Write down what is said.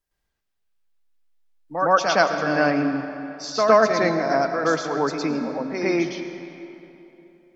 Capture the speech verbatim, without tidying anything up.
Mark chapter nine, starting at verse fourteen on page